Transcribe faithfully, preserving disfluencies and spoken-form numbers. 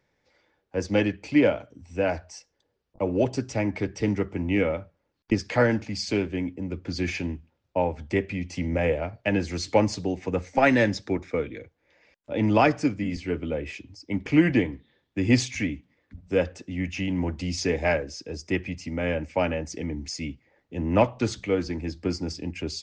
has made it clear that a water tanker tenderpreneur is currently serving in the position of deputy mayor and is responsible for the finance portfolio. In light of these revelations, including the history that Eugene Modise has as deputy mayor and finance M M C in not disclosing his business interests